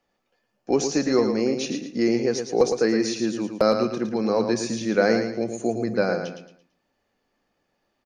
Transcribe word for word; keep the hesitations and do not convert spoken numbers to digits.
Posteriormente, e em resposta a este resultado, o Tribunal decidirá em conformidade.